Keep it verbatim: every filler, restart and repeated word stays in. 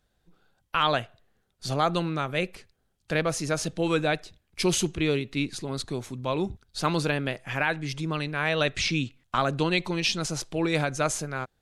Ale vzhľadom na vek treba si zase povedať, čo sú priority slovenského futbalu. Samozrejme, hrať by vždy mali najlepší, ale do nekonečna sa spoliehať zase na